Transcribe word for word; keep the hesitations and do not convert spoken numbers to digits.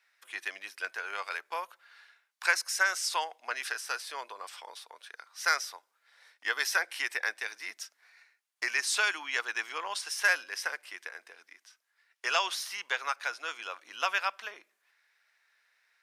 qui était ministre de l'Intérieur à l'époque, presque cinq cents manifestations dans la France entière. cinq cents. Il y avait cinq qui étaient interdites, et les seules où il y avait des violences, c'est celles, les cinq qui étaient interdites. Et là aussi, Bernard Cazeneuve, il l'avait rappelé.